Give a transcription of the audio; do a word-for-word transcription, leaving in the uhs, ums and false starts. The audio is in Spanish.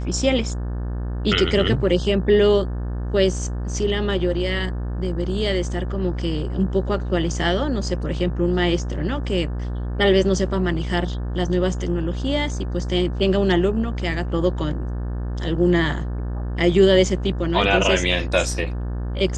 artificiales. Y que creo que, por ejemplo, pues sí la mayoría debería de estar como que un poco actualizado, no sé, por ejemplo, un maestro, ¿no? Que tal vez no sepa manejar las nuevas tecnologías y pues te, tenga un alumno que haga todo con alguna ayuda de ese tipo, ¿no? Una Entonces, herramienta, sí. Ex